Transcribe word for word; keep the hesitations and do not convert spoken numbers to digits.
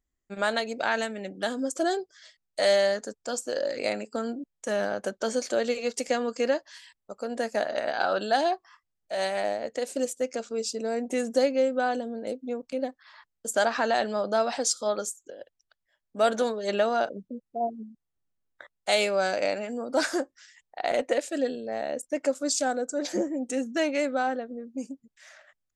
لمّا أنا أجيب أعلى من ابنها مثلًا آآ تتص يعني كنت تتصل تقول لي جبتِ كام وكده، فكنت ك أقول لها آآ تقفل السكة في وشّي، اللي هو أنتِ إزاي جايبة أعلى من ابني وكده، بصراحة لأ الموضوع وِحِش خالص، برضه اللي هو أيوه، يعني الموضوع آآ تقفل ال السكة في وشّي على طول أنتِ إزاي جايبة أعلى من ابني